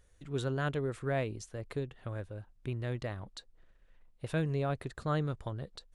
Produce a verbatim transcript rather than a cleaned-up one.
It was a ladder of rays, there could, however, be no doubt. If only I could climb upon it,